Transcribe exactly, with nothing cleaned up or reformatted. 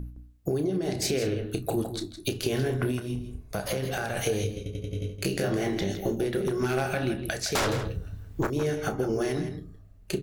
Winyo me achiel e kiana dwi pa L R A kikamente obedo imara alip achiel mia abang'wen